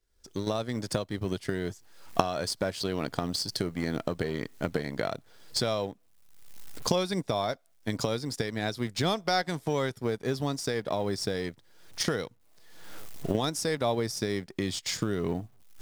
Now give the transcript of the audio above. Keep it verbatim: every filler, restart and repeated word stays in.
loving to tell people the truth, uh, especially when it comes to, to being obey, obeying God. So, closing thought and closing statement, as we've jumped back and forth with, is once saved, always saved? True. Once saved, always saved is true